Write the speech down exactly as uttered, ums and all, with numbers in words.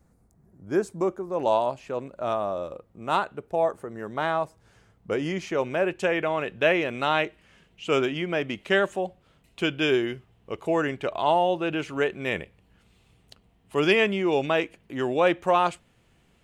This book of the law shall uh, not depart from your mouth, but you shall meditate on it day and night, so that you may be careful to do according to all that is written in it. For then you will make your way prosperous,